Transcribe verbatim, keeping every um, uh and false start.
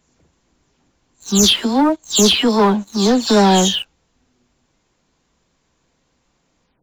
Ничего, ничего не знаешь.